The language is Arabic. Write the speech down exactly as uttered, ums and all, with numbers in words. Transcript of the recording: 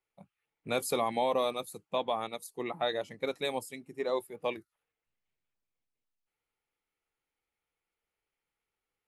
نفس العمارة، نفس الطبع، نفس كل حاجة، عشان كده تلاقي مصريين كتير قوي في إيطاليا.